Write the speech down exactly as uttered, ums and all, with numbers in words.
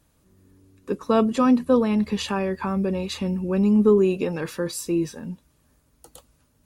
The club joined the Lancashire Combination, winning the league in their first season.